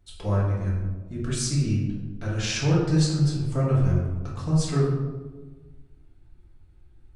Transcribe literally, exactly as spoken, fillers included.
Blinding him, he perceived, at a short distance in front of him, a cluster of